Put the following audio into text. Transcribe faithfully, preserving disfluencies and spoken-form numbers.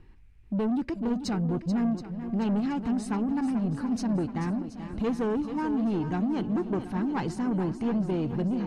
Nếu như cách đây tròn một năm, ngày mười hai tháng sáu năm hai nghìn không trăm mười tám, thế giới hoan hỉ đón nhận bước đột phá ngoại giao đầu tiên về vấn đề